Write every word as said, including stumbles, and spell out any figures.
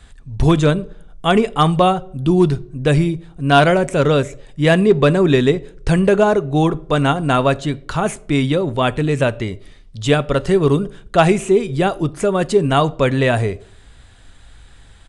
भोजन आणि आंबा, दूध, दही, नारळाचा रस यांनी बनवलेले थंडगार गोड पना नावाचे खास पेय वाटले जाते, ज्या प्रथेवरून काहीसे या उत्सवाचे नाव पडले आहे.